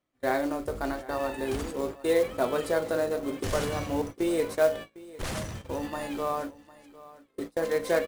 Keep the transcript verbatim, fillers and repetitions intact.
Dragon అయితే connect అవ్వట్లేదు. Okay double షాట్తో అయితే గుర్తుపడదాం. OP head shot. Oh my God head shot head shot